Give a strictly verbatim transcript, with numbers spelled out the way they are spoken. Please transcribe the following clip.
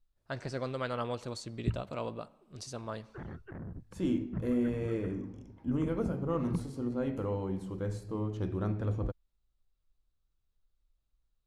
Anche secondo me non ha molte possibilità, però vabbè, non si sa mai. Sì, e l'unica cosa però non so se lo sai, però il suo testo, cioè durante la sua